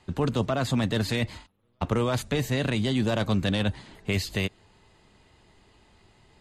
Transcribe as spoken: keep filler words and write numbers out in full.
el puerto para someterse a pruebas P C R y ayudar a contener este